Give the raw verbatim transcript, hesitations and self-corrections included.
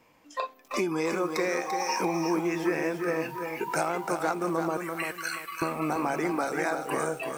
Y miro que un bullicio de gente estaban tocando una, una marimba de algo.